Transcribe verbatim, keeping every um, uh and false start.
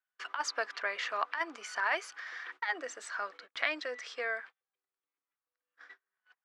aspect ratio and the size, and this is how to change it here.